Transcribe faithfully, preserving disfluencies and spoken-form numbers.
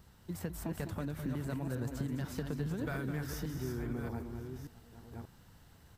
mille sept cent quatre-vingt-neuf Les Amants de la Bastille. Merci à toi d'être venu. Bah, merci de m'avoir